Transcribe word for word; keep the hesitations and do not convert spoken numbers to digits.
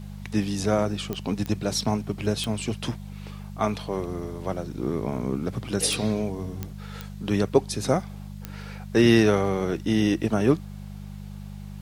des visas, des choses comme des déplacements de population, surtout entre euh, voilà, euh, la population euh, de Yapok, c'est ça, et, euh, et, et Mayotte.